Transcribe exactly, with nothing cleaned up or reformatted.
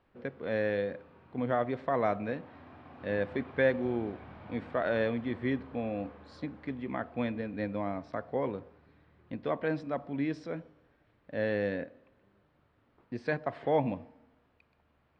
Até, é, como eu já havia falado, né? É, foi pego um, infra, é, um indivíduo com cinco quilos de maconha dentro, dentro de uma sacola. Então a presença da polícia, é, de certa forma,